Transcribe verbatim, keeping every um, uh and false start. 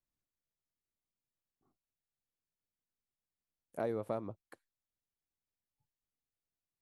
ايوه فاهمه.